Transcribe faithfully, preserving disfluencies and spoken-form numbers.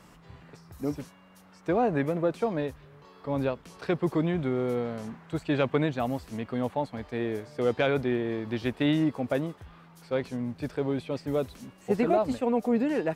C'était ouais, des bonnes voitures, mais comment dire, très peu connues de tout ce qui est japonais. Généralement, c'est méconnu en France. C'est la période des, des G T I et compagnie. C'est vrai que c'est une petite révolution à ce niveau-là. C'était quoi tes surnoms qu'on lui donnait? La